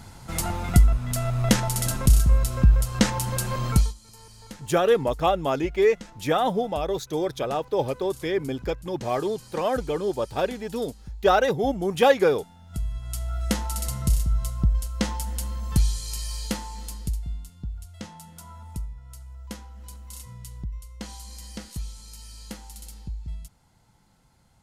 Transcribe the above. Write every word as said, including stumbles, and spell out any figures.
જ્યારે મકાન માલિકે જ્યાં હું મારો સ્ટોર ચલાવતો હતો તે મિલકતનું ભાડું ત્રણ ગણું વધારી દીધું, ત્યારે હું મૂંઝાઈ ગયો.